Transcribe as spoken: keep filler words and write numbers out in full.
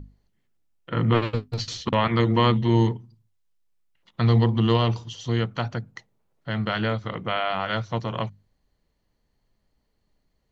آه، بس وعندك برضه عندك برضه اللي هو الخصوصية بتاعتك، فاهم؟ بقى عليها بقى عليها خطر أكتر.